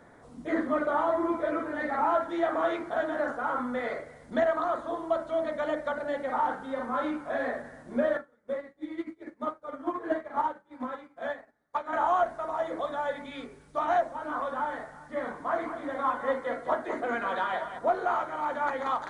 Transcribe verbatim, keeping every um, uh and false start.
इस मर्दावरू के लुटने के बाद भी ये माइक है मेरे सामने, मेरे मासूम बच्चों के गले कटने के बाद भी ये माइक है, मेरे बेटी की किस्मत को लूटने के बाद भी माइक है। अगर और तबाही हो जाएगी तो ऐसा ना हो जाए कि माइक की जगह एक के फोर्टी सेवन आ जाए। वल्लाह अगर आ जाएगा